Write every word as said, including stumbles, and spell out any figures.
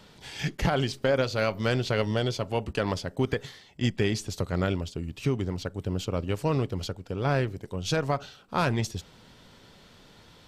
Καλησπέρα σας αγαπημένους, αγαπημένες από όπου και αν μας ακούτε. Είτε είστε στο κανάλι μας στο YouTube, είτε μας ακούτε μέσω ραδιοφώνου, είτε μας ακούτε live, είτε κονσέρβα. Αν είστε